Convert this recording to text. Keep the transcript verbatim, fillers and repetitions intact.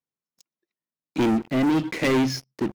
In any case, the